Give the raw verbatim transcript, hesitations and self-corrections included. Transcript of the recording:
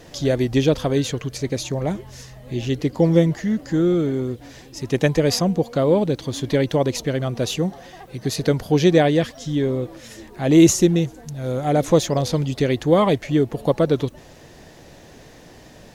qui avait déjà travaillé sur toutes ces questions-là. Et j'ai été convaincu que euh, c'était intéressant pour Cahors d'être ce territoire d'expérimentation et que c'est un projet derrière qui euh, allait essaimer euh, à la fois sur l'ensemble du territoire et puis euh, pourquoi pas d'autres.